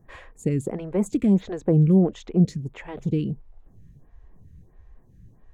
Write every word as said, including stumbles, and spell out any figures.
says an investigation has been launched into the tragedy.